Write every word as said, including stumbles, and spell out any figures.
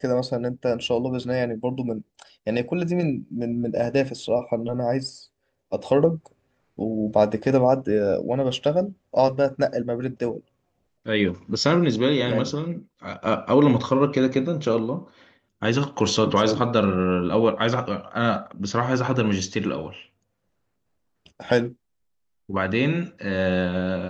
كده مثلا ان انت ان شاء الله باذن الله يعني برضو من، يعني كل دي من من من اهدافي الصراحه، ان انا عايز اتخرج، وبعد كده بعد وانا بشتغل اقعد بقى اتنقل ما بين الدول. ايوه، بس انا بالنسبه لي يعني يعني مثلا أ- أ- اول لما اتخرج كده كده ان شاء الله عايز اخد كورسات، ان وعايز شاء الله. احضر الاول، عايز أ... انا بصراحه عايز احضر ماجستير الاول. حلو. وبعدين